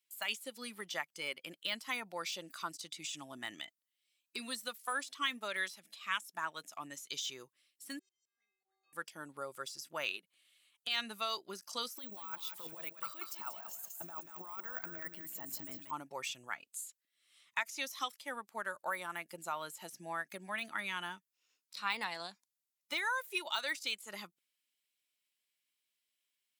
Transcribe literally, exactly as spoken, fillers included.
decisively rejected an anti-abortion constitutional amendment. It was the first time voters have cast ballots on this issue since overturned Roe versus Wade, and the vote was closely watched for what it could tell us about broader American sentiment on abortion rights. Axios healthcare reporter Oriana Gonzalez has more. Good morning, Oriana. Hi, Nyla. There are a few other states that have